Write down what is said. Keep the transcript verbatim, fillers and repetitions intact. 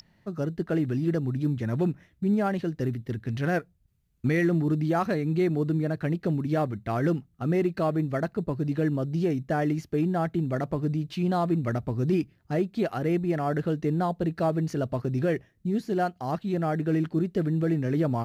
கருத்துக்களை வெளியிட முடியும் எனவும் விஞ்ஞானிகள் தெரிவித்திருக்கின்றனர். மேலும் உறுதியாக எங்கே மோதும் என கணிக்க முடியாவிட்டாலும் அமெரிக்காவின் வடக்கு பகுதிகள், மத்திய இத்தாலி, ஸ்பெயின் நாட்டின் வடபகுதி, சீனாவின் வடபகுதி, ஐக்கிய அரேபிய நாடுகள், தென்னாப்பிரிக்காவின் சில பகுதிகள், நியூசிலாந்து ஆகிய நாடுகளில் குறித்த விண்வெளி நிலையமான